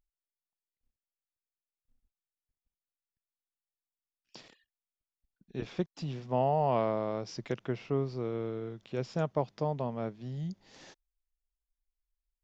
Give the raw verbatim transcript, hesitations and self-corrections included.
Effectivement, euh, c'est quelque chose euh, qui est assez important dans ma vie.